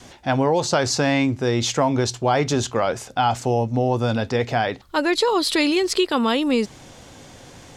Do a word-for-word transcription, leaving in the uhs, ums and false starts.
And we're also seeing the strongest wages growth uh, for more than a decade. अगरचे Australians की कमाई में